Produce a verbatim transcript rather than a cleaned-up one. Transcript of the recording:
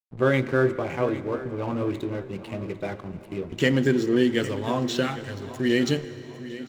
very encouraged by how he's working. We all know he's doing everything he can to get back on the field. He came into this league as a long shot, as a free agent.